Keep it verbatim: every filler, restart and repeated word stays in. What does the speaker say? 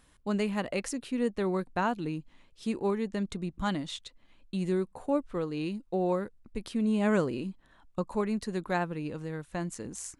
When they had executed their work badly, he ordered them to be punished, either corporally or pecuniarily, according to the gravity of their offenses.